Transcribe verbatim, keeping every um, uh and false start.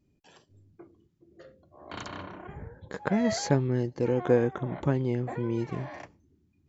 какая самая дорогая компания в мире